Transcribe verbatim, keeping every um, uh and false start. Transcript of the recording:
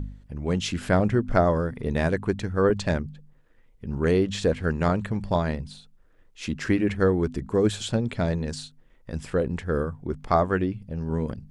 and when she found her power inadequate to her attempt, enraged at her noncompliance, she treated her with the grossest unkindness and threatened her with poverty and ruin.